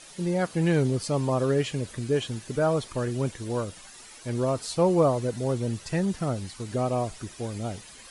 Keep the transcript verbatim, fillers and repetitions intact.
In the afternoon, with some moderation of conditions, the ballast party went to work, and wrought so well that more than ten tons were got off before night.